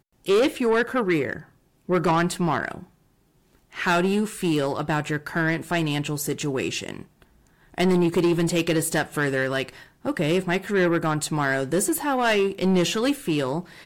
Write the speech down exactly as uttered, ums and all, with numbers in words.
If your career were gone tomorrow, how do you feel about your current financial situation? And then you could even take it a step further, like, okay, if my career were gone tomorrow, this is how I initially feel.